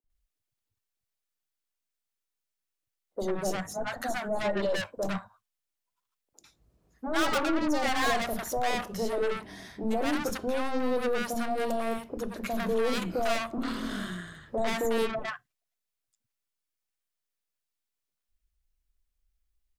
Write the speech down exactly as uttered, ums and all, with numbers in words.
Cioè, nel senso, non è che salvare il letto. No, ma proprio in generale fa sport, cioè, non sto più che sto nel letto perché fa freddo. La sera.